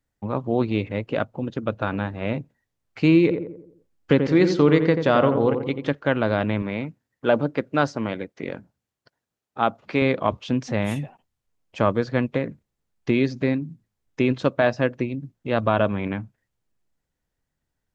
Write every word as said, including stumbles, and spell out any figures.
होगा वो ये है कि आपको मुझे बताना है कि पृथ्वी सूर्य के चारों ओर एक चक्कर लगाने में लगभग कितना समय लेती है। आपके ऑप्शंस हैं अच्छा। चौबीस घंटे, तीस दिन, तीन सौ पैंसठ दिन या बारह महीने।